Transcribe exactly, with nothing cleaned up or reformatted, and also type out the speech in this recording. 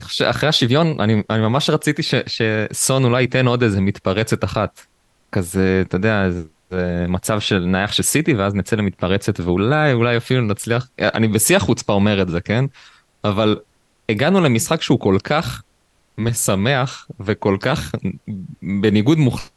אחרי השוויון, אני, אני ממש רציתי ש, שסון אולי ייתן עוד איזה מתפרצת אחת. כזה, אתה יודע, זה מצב של נייח של סיטי, ואז נצא למתפרצת, ואולי, אולי אפילו נצליח, אני בשיח חוצפה אומר את זה, כן? אבל הגענו למשחק שהוא כל כך משמח, וכל כך בניגוד מוחלט